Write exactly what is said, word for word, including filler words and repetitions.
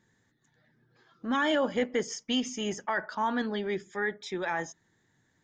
"Myohippus" species are commonly referred to as